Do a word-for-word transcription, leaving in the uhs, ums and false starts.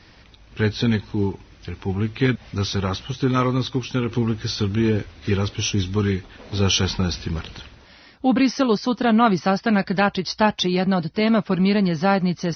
predsjedniku Republike da se raspusti Narodna skupština Republike Srbije i raspišu izbori za šesnaesti mart. U Briselu sutra novi sastanak Dačić-Tači, jedna od tema formiranje zajednice